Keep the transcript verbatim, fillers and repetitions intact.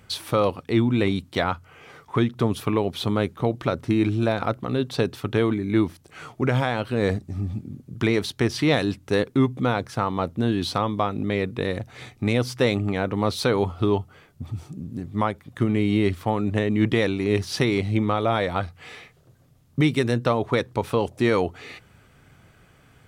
för olika sjukdomsförlopp som är kopplat till att man utsätts för dålig luft. Och det här eh, blev speciellt eh, uppmärksammat nu i samband med eh, nedstängningar då man såg hur man kunde från New Delhi se Himalaya, vilket inte har skett på fyrtio år.